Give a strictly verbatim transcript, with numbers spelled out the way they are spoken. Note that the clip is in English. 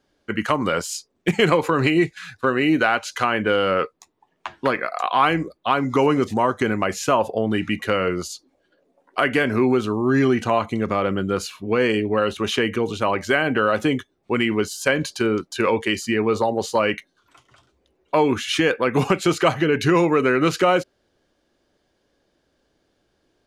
to become this. You know, for me, for me, that's kind of like I'm I'm going with Markin and myself only because, again, who was really talking about him in this way? Whereas with Shai Gilgeous-Alexander, I think when he was sent to to O K C, it was almost like, oh shit, like what's this guy gonna do over there? This guy's